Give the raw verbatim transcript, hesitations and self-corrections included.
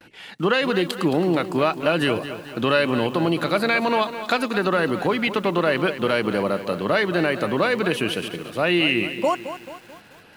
ドライブで聴く音楽はラジオはドライブのお供に欠かせないものは家族でドライブ、恋人とドライブ、ドライブで笑った、ドライブで泣いた、ドライブで出社してください。